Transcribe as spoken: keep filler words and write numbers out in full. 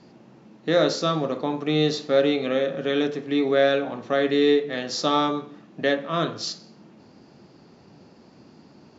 here are some of the companies faring re relatively well on Friday and some that aren't.